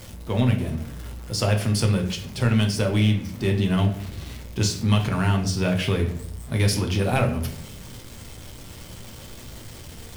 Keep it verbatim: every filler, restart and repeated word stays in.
going again. Aside from some of the ch- tournaments that we did, you know, just mucking around, this is actually, I guess, legit. I don't know.